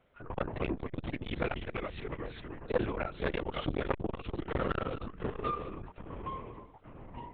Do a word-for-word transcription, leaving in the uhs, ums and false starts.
hanno mantenuto positiva la rivelazione. E allora, se andiamo subito